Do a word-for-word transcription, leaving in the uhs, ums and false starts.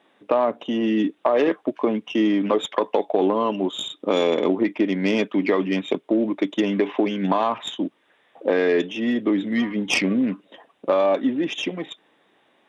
tá, que a época em que nós protocolamos é, o requerimento de audiência pública, que ainda foi em março é, de dois mil e vinte e um, uh, existia uma